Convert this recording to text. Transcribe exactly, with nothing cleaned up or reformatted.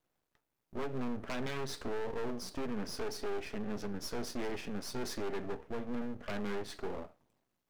Whitman Primary School Old Student Association is an association associated with Whitman Primary School.